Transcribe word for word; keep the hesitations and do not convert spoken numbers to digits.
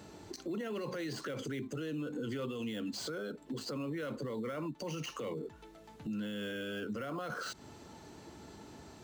Unia Europejska, w której prym wiodą Niemcy, ustanowiła program pożyczkowy. W ramach